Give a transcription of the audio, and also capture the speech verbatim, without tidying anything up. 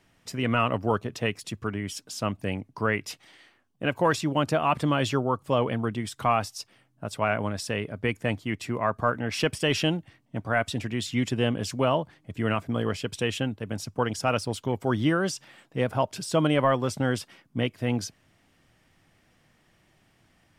to the amount of work it takes to produce something great. And of course, you want to optimize your workflow and reduce costs. That's why I want to say a big thank you to our partner, ShipStation, and perhaps introduce you to them as well. If you are not familiar with ShipStation, they've been supporting Side Hustle School for years. They have helped so many of our listeners make things